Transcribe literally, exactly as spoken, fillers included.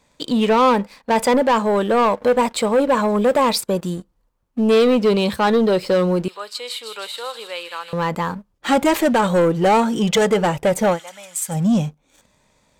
ایران، وطن بهاءالله، به بچه‌های بهاءالله درس بدی. نمیدونین خانم دکتر مودی با چه شور و شوقی به ایران اومدم. هدف بهاءالله ایجاد وحدت عالم انسانیه.